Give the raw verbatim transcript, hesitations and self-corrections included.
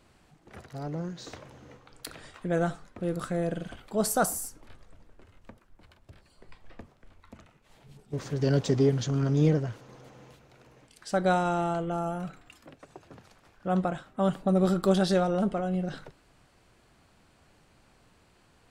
Ganas. Es verdad, voy a coger cosas. Uf, es de noche, tío, no son una mierda. Saca la lámpara. Vamos, cuando coge cosas se va la lámpara a la mierda.